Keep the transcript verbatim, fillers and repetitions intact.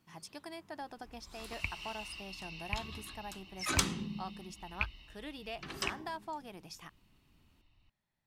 はちきょくネットでお届けしているアポロステーションドライブディスカバリープレス。お送りしたのはくるりでワンダーフォーゲルでした。